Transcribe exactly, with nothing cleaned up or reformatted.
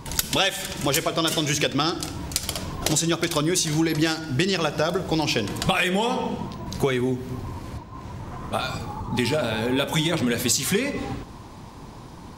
Bref, moi j'ai pas le temps d'attendre jusqu'à demain. Monseigneur Petronius, si vous voulez bien bénir la table, qu'on enchaîne. Bah et moi? Quoi et vous? Bah déjà, la prière je me la fais siffler.